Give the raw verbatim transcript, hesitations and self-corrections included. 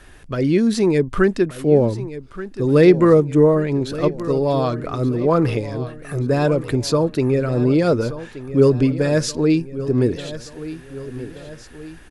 By using a printed form, the labor of drawings up the log on the one hand and that of consulting it on the other will be vastly diminished.